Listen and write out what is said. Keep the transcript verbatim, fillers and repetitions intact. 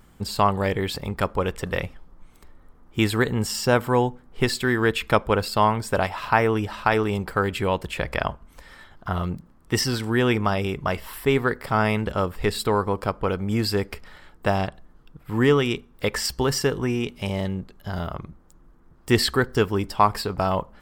songwriters in capoeira today. He's written several history-rich capoeira songs that I highly, highly encourage you all to check out. Um, this is really my, my favorite kind of historical capoeira music that really explicitly and um, descriptively talks about